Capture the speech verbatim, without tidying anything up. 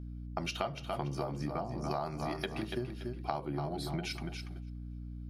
Am Strand von Sansibar sahen sie etliche Pavillons mit Stuhl.